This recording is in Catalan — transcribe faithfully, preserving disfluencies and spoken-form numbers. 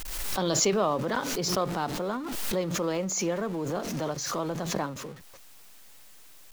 En la seva obra és palpable la influència rebuda de l'Escola de Frankfurt.